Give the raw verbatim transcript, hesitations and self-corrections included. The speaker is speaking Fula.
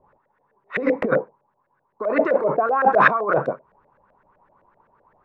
hikka korite ko talata hawrata